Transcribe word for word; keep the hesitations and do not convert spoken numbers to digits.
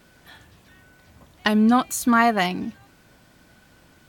I'm not smiling.